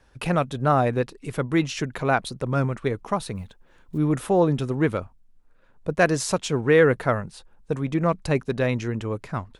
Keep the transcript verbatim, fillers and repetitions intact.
We cannot deny that if a bridge should collapse at the moment we are crossing it, we would fall into the river, but that is such a rare occurrence that we do not take the danger into account.